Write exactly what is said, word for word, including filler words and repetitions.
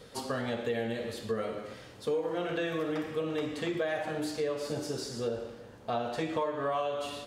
Spring up there and it was broke. So what we're going to do, we're going to need two bathroom scales since this is a, a two-car garage.